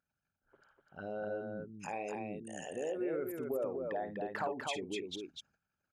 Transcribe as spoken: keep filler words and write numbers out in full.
um, and an area of the world and the culture which